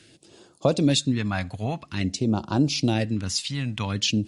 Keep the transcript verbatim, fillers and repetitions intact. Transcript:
Heute möchten wir mal grob ein Thema anschneiden, was vielen Deutschen